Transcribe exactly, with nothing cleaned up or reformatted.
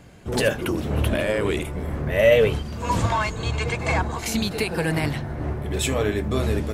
Tout. Eh oui. Eh oui. Mouvement ennemi détecté à proximité, colonel. Et bien sûr, elle est les bonnes, elle est pas...